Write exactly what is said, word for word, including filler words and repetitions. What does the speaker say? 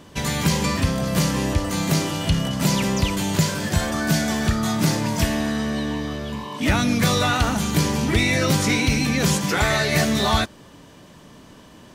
Youngala Realty Australian Life.